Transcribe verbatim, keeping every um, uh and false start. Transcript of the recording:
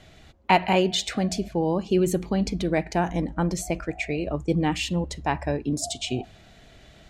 At age twenty-four, he was appointed director and undersecretary of the National Tobacco Institute.